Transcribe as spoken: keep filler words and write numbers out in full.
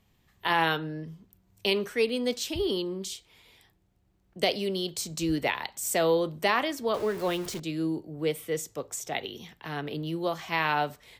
um, and creating the change that you need to do that. So that is what we're going to do with this book study. Um, and you will have